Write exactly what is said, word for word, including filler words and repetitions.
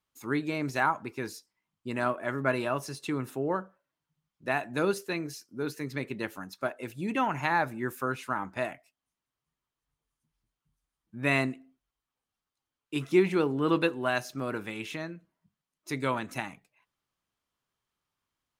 three games out because, you know, everybody else is two and four, that those things, those things make a difference. But if you don't have your first round pick, then it gives you a little bit less motivation to go and tank.